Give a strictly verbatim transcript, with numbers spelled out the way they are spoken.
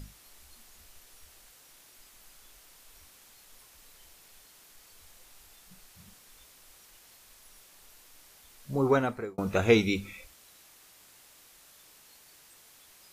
Muy buena pregunta, Heidi.